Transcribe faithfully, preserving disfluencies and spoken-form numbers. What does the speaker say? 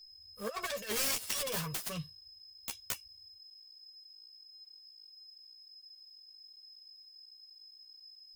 Rabin ɗari shi ne hamsin.